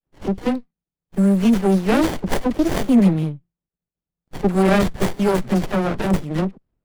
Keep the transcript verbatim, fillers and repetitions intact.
Видел я с апельсинами. Бывает, съел сначала один,